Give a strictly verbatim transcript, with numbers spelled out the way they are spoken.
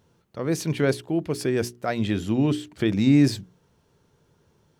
Talvez se não tivesse culpa, você ia estar em Jesus, feliz,